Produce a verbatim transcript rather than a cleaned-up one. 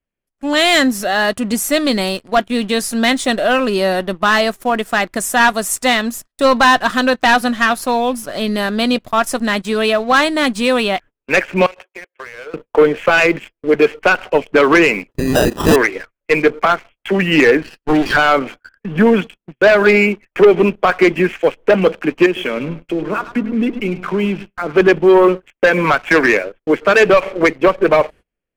plans uh, to disseminate what you just mentioned earlier, the biofortified cassava stems, to about one hundred thousand households in uh, many parts of Nigeria. Why Nigeria? Next month, April, coincides with the start of the rain in Nigeria. In the past two years, we have used very proven packages for stem multiplication to rapidly increase available stem materials. We started off with just about